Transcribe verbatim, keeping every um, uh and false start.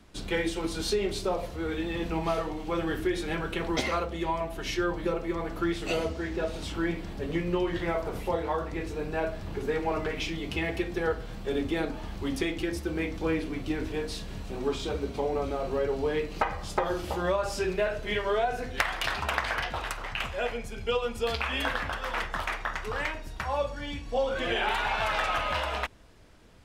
Okay, so it's the same stuff, uh, in, no matter whether we're facing him or Kuemper, we've got to be on for sure. We've got to be on the crease, we've got to have great depth of screen, and you know you're going to have to fight hard to get to the net because they want to make sure you can't get there. And again, we take hits to make plays, we give hits, and we're setting the tone on that right away. Starting for us in net, Peter Mrazek. Yeah. Evans and Billings on D. Grant Aubrey Polkinen. Yeah.